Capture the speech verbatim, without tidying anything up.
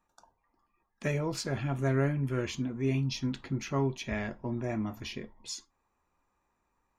They also have their own version of the ancient control chair on their motherships.